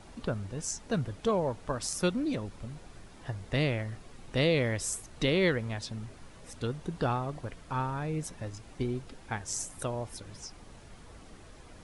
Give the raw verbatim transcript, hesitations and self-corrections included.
He'd done this, then the door burst suddenly open, and there, there, staring at him, stood the dog with eyes as big as saucers.